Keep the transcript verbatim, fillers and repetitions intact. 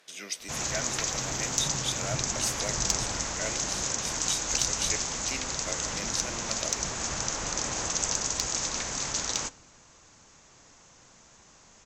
Els justificants de pagaments seran extractes bancaris sense que s'acceptin pagaments en metàl·lic.